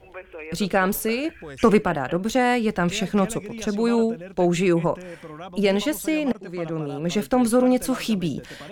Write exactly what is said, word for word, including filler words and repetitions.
Říkám si, to vypadá dobře, je tam všechno, co potřebuju, použiju ho. Jenže si neuvědomím, že v tom vzoru něco chybí.